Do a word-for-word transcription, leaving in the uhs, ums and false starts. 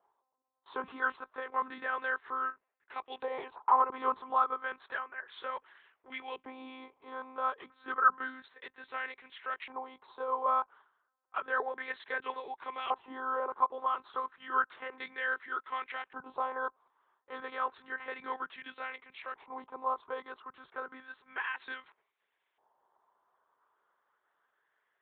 So here's the thing, I'm going to be down there for a couple days. I want to be doing some live events down there. So we will be in uh, exhibitor booth at Design and Construction Week. So uh, there will be a schedule that will come out here in a couple months. So if you're attending there, if you're a contractor, designer, anything else, and you're heading over to Design and Construction Week in Las Vegas, which is going to be this massive